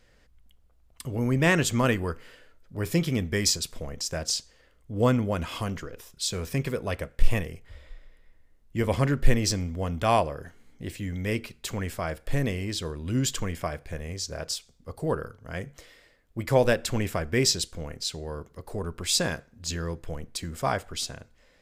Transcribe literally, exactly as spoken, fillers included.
When we manage money, we're, we're thinking in basis points. That's one one hundredth. So think of it like a penny. You have one hundred pennies in one dollar. If you make twenty-five pennies or lose twenty-five pennies, that's a quarter, right? We call that twenty-five basis points, or a quarter percent, zero point two five percent.